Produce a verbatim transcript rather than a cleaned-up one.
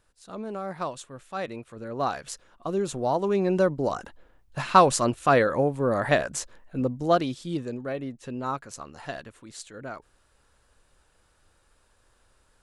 Some in our house were fighting for their lives, others wallowing in their blood. The house on fire over our heads, and the bloody heathen ready to knock us on the head if we stirred out.